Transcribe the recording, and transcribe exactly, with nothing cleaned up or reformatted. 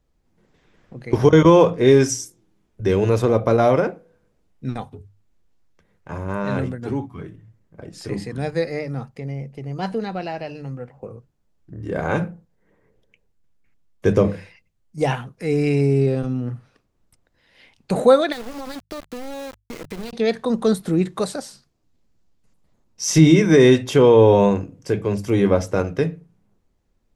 Ok. ¿Tu juego es de una sola palabra? No, el Ah, hay nombre no. truco ahí. Hay Sí, sí, truco. no es de. Eh, no, tiene, tiene más de una palabra el nombre del juego. Ya, te toca. Ya. eh, ¿Tu juego en algún momento tuvo- tenía que ver con construir cosas? Sí, de hecho, se construye bastante.